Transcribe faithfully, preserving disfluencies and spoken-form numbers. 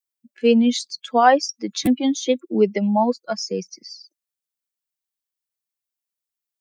finished twice the championship with the most assists.